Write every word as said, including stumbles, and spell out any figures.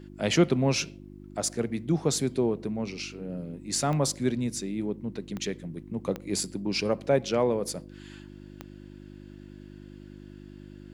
А еще ты можешь оскорбить Духа Святого, ты можешь э, и сам оскверниться, и вот ну, таким человеком быть. Ну, как если ты будешь роптать, жаловаться.